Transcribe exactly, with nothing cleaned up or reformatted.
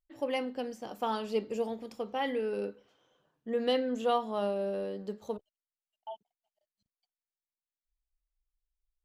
problème comme ça. Enfin, j'ai, je rencontre pas le, le même genre euh, de problème.